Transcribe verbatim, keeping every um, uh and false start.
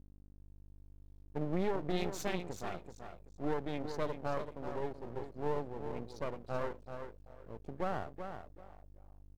And we are being sanctified. We are being set apart from the ways of this world. We're being set apart uh, to God.